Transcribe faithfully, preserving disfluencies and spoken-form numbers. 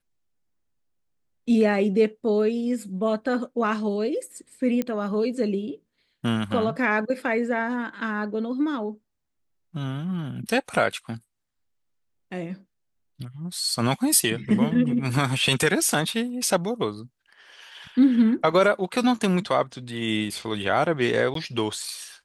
E aí depois bota o arroz, frita o arroz ali, Uhum. coloca água e faz a, a água normal. Hum, até prático. É. Nossa, não conhecia. Bom, achei interessante e saboroso. Uhum. Agora, o que eu não tenho muito hábito de, você falou de árabe, é os doces.